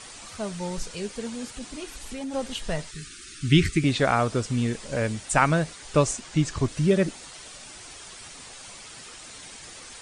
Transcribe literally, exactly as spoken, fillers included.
wo das Elternhaus betrifft, früher oder später. Wichtig ist ja auch, dass wir ähm, zusammen das diskutieren.